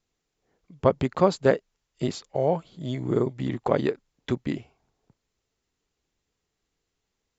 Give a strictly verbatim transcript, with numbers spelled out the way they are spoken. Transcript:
but because that is all he will be required to pay